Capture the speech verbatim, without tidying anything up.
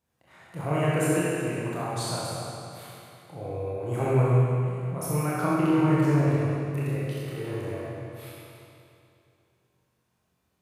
で、翻訳するっていうボタンを押したらさ、こう日本語に、まあ、そんな完璧な翻訳じゃないけど出てきてくれるんだよ。